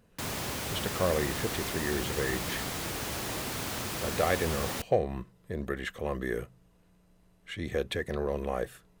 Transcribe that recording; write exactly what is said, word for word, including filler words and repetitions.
Mister Carley, fifty-three years of age, uh, died in her home in British Columbia. She had taken her own life